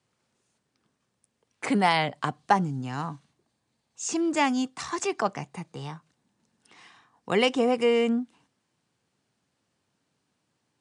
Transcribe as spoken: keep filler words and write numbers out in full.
그날 아빠는요, 심장이 터질 것 같았대요. 원래 계획은